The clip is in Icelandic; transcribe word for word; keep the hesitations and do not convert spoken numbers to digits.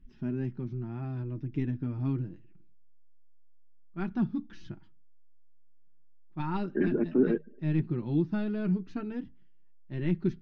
ferði eitthvað svona að láta gera eitthvað við hárið. Hvað ertu að hugsa? Hvað, er, er, er einhver óþægilegar hugsanir? Er einhver